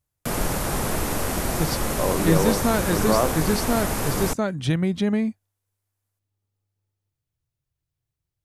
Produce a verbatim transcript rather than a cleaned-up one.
Is, oh, is this not? Is this? Rob? Is this not? Is this not Jimmy? Jimmy?